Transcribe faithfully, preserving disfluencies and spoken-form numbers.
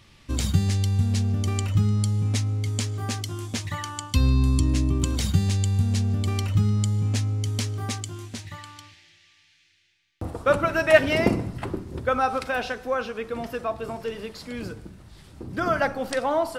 Peuple de Berrier, comme à peu près à chaque fois, je vais commencer par présenter les excuses de la conférence.